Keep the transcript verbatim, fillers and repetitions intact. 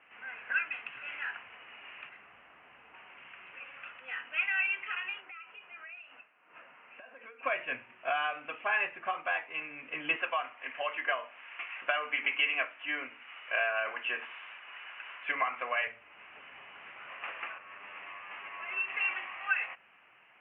Question. Um, the plan is to come back in, in Lisbon, in Portugal. So that will be beginning of June, uh, which is two months away.